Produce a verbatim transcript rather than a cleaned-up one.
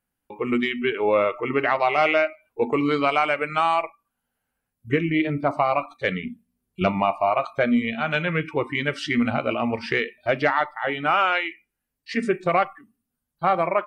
وكل دي وكل بدعة ضلالة وكل ذي ضلالة بالنار. قال لي أنت فارقتني، لما فارقتني أنا نمت وفي نفسي من هذا الأمر شيء، هجعت عيناي، شفت ركب، هذا الركب